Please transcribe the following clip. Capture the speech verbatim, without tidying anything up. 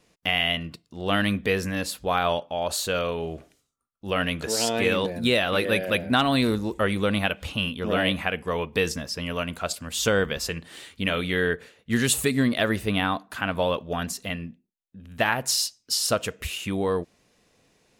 and learning business while also learning the Grinding. skill. Yeah, like yeah. like like not only are you learning how to paint, you're right. learning how to grow a business, and you're learning customer service, and you know, you're you're just figuring everything out kind of all at once. And that's such a pure